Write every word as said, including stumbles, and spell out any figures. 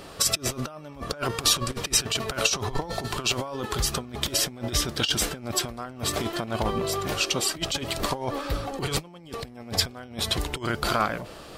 За даними перепису дві тисячі першого року проживали представники сімдесят шість національностей та народностей, що свідчить про урізноманітнення національної структури краю.